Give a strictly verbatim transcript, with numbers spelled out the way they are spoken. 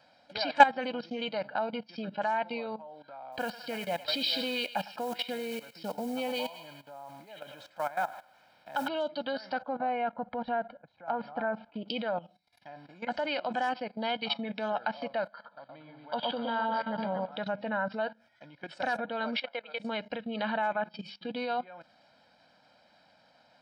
Přicházeli různí lidé k audicím v rádiu, prostě lidé přišli a zkoušeli, co uměli. A bylo to dost takové jako pořád australský idol. A tady je obrázek mne, když mi bylo asi tak osmnáct nebo devatenáct let. Vpravo dole můžete vidět moje první nahrávací studio.